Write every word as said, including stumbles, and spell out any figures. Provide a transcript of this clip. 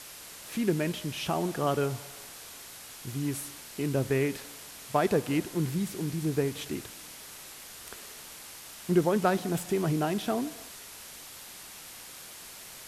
Viele Menschen schauen gerade, wie es in der Welt weitergeht und wie es um diese Welt steht. Und wir wollen gleich in das Thema hineinschauen.